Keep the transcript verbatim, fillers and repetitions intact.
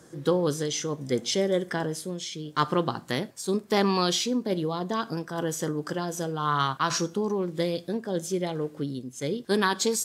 douăzeci și opt de cereri care sunt și aprobate. Suntem și în perioada în care se lucrează la ajutorul de încălzire a locuinței. În acest